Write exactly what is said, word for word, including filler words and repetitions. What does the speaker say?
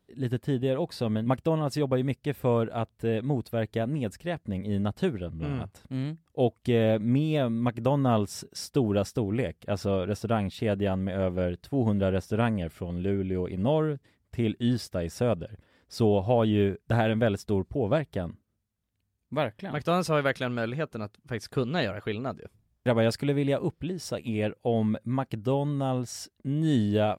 lite tidigare också, men McDonald's jobbar ju mycket för att eh, motverka nedskräpning i naturen bland annat. Mm. Mm. Och eh, med McDonald's stora storlek, alltså restaurangkedjan med över tvåhundra restauranger från Luleå i norr till Ystad i söder, så har ju det här en väldigt stor påverkan. Verkligen. McDonald's har ju verkligen möjligheten att faktiskt kunna göra skillnad ju. Grabbar, jag skulle vilja upplysa er om McDonald's nya